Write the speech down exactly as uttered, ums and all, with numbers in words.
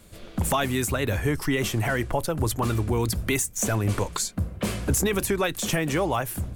Five years later, her creation Harry Potter was one of the world's best-selling books. It's never too late to change your life.